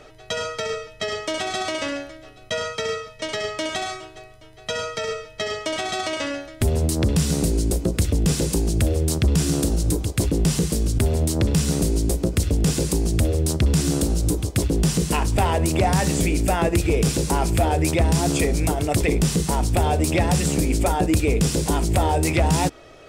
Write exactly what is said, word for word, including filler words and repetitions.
Affaticare sui fatiche, affaticare c'è mano a te, affaticare sui fatiche, affaticare.